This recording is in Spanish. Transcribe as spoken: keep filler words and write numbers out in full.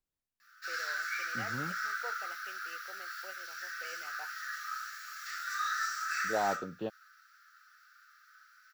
pero en general uh-huh. es muy poca la gente que come después de las dos pe eme acá. Ya, te entiendo.